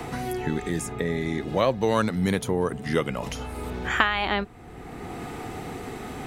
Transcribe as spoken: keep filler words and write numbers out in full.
who is a Wildborn Minotaur Juggernaut. Hi, I'm